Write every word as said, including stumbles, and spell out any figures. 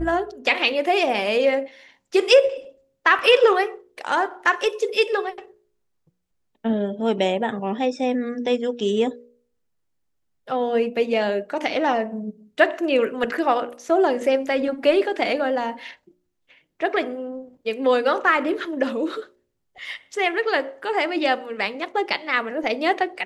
lớn, chẳng hạn như thế hệ chín x, tám x luôn ấy, ở tám x, chín x luôn ấy. Ừ, hồi bé bạn có hay xem Tây Du Ký không? Ôi bây giờ có thể là rất nhiều, mình cứ hỏi số lần xem Tây Du Ký có thể gọi là rất là những mười ngón tay đếm không đủ. Xem rất là, có thể bây giờ mình bạn nhắc tới cảnh nào mình có thể nhớ tới cảnh